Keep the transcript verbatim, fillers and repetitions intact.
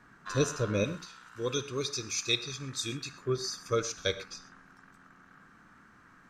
Testament wurde durch den städtischen Syndikus vollstreckt.